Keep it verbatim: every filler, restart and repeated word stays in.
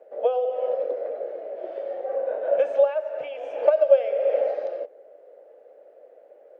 Well, this last piece, by the way,